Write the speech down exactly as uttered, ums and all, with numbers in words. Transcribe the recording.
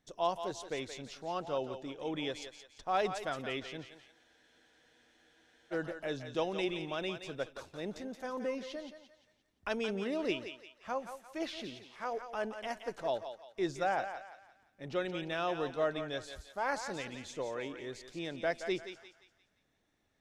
office space in Toronto with the odious Tides Foundation as donating money to the Clinton Foundation? I mean, really, how fishy, how unethical is that? And joining me now regarding this fascinating story is Keean Bexte.